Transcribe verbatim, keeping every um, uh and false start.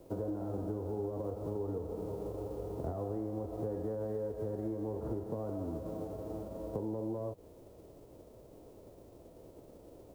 عبده ورسوله عظيم السجايا كريم الخصال صلى الله